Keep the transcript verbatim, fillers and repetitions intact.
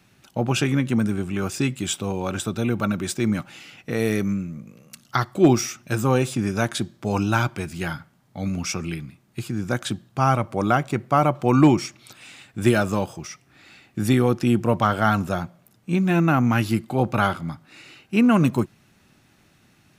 όπως έγινε και με τη βιβλιοθήκη στο Αριστοτέλειο Πανεπιστήμιο. Ε, ακούς, εδώ έχει διδάξει πολλά παιδιά ο Μουσολίνι. Έχει διδάξει πάρα πολλά και πάρα πολλούς διαδόχους. Διότι η προπαγάνδα είναι ένα μαγικό πράγμα. Είναι ο νοικοκυριακός